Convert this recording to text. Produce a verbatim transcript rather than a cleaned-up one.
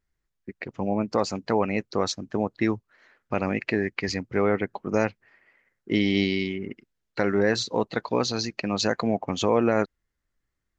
y que fue un momento bastante bonito, bastante emotivo para mí que, que siempre voy a recordar. Y tal vez otra cosa así que no sea como consolas.